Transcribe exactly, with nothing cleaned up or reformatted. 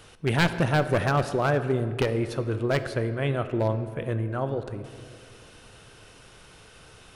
We have to have the house lively and gay so that Alexei may not long for any novelty.